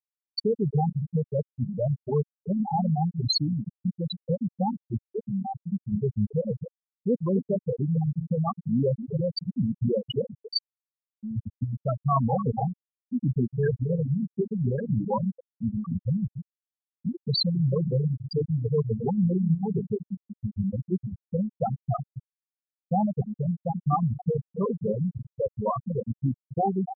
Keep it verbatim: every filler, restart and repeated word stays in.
So the God can take up to them for them automatically see because every fact is written out in different character. This way such that we don't come up to you as the rest of you are justice. If I come more of that, you can take care of the other you take care of everyone. You can come to you can send no better than taking the work of one million other people. And this is thanks dot com. Thanks dot com is so good that you offer and keep forward